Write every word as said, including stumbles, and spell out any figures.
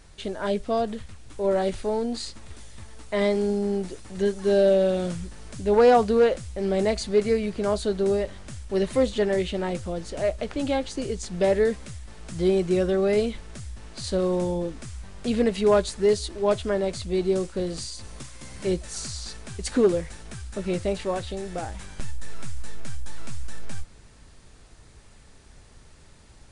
an iPod or iPhones, and the the the way I'll do it in my next video, you can also do it with the first generation iPods. I, I think actually it's better doing it the other way. So even if you watch this, watch my next video, because it's it's cooler. Okay, thanks for watching. Bye.